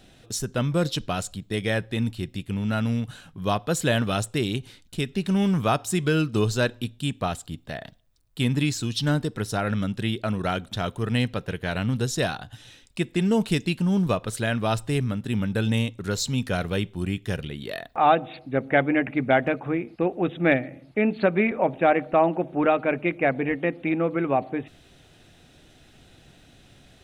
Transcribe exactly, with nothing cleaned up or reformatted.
ਸਤੰਬਰ 'ਚ ਪਾਸ ਕੀਤੇ ਗਏ ਤਿੰਨ ਖੇਤੀ ਕਾਨੂੰਨਾਂ ਨੂੰ ਵਾਪਸ ਲੈਣ ਵਾਸਤੇ ਖੇਤੀ ਕਾਨੂੰਨ ਵਾਪਸੀ ਬਿੱਲ ਦੋ ਹਜ਼ਾਰ ਇੱਕੀ ਪਾਸ ਕੀਤਾ ਹੈ। ਕੇਂਦਰੀ ਸੂਚਨਾ ਤੇ ਪ੍ਰਸਾਰਣ ਮੰਤਰੀ ਅਨੁਰਾਗ ਠਾਕੁਰ ਨੇ ਪੱਤਰਕਾਰਾਂ ਨੂੰ ਦੱਸਿਆ ਕਿ ਤਿੰਨੋਂ ਖੇਤੀ ਕਾਨੂੰਨ ਵਾਪਸ ਲੈਣ वास्ते मंत्रिमंडल ने रस्मी कार्रवाई पूरी कर ली है। आज जब कैबिनेट की बैठक हुई तो उसमें इन सभी औपचारिकताओं को पूरा करके कैबिनेट ने तीनों बिल वापस